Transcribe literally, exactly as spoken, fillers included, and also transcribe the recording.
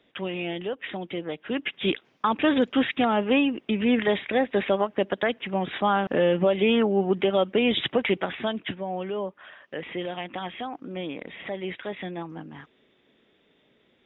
citoyens-là qui sont évacués, puis qui, en plus de tout ce qu'ils ont à vivre, ils vivent le stress de savoir que peut-être qu'ils vont se faire euh, voler ou, ou dérober. Je sais pas que les personnes qui vont là, euh, c'est leur intention, mais ça les stresse énormément.